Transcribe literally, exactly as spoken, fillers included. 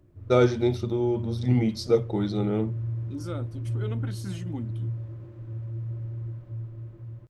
dentro do- dos limites da coisa, né? Exato. Tipo, eu não preciso de muito.